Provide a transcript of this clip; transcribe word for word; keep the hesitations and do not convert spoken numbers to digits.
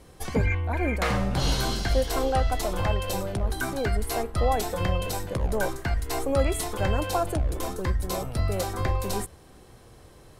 あるんじゃないかな、そういう考え方もあると思いますし、実際怖いと思うんですけれど、そのリスクが何パーセントの確率で起きて、